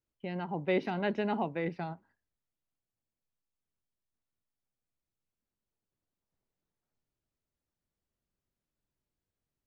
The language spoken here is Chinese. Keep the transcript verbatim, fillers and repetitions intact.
天呐，好悲伤，那真的好悲伤。